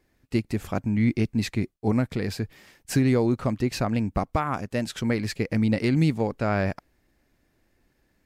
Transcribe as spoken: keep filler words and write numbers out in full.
digte fra den nye etniske underklasse. Tidligere udkom digtsamlingen Barbar af dansk-somaliske Amina Elmi, hvor der er